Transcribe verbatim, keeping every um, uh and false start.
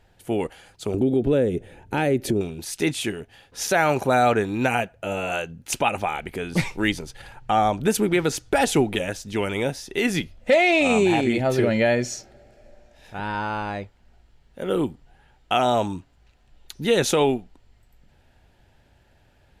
for. So on Google Play, iTunes, Stitcher, SoundCloud, and not uh, Spotify because reasons. Um, this week we have a special guest joining us, Izzy. Hey, um, happy how's to... it going, guys? Hi. Hello. Um, yeah, so